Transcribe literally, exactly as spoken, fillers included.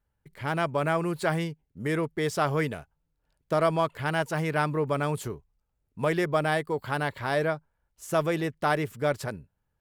खाना बनाउनु चाहिँ मेरो पेसा होइन, तर म खाना चाहिँ राम्रो बनाउँछु। मैले बनाएको खाना खाएर सबैले तारिफ गर्छन्।